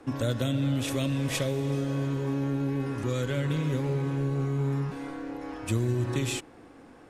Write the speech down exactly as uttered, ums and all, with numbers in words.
तदं श्वंशौ वरणियो ज्योतिष